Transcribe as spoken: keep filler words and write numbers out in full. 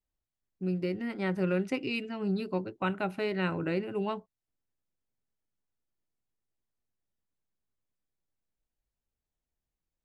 Mình đến nhà thờ lớn check in xong hình như có cái quán cà phê nào ở đấy nữa đúng không?